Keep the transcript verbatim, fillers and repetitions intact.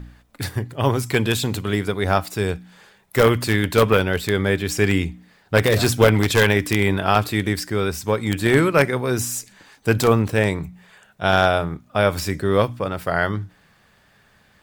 almost conditioned to believe that we have to go to Dublin or to a major city. Like, yeah. It's just when we turn eighteen, after you leave school, this is what you do. Like, it was the done thing. Um, I obviously grew up on a farm.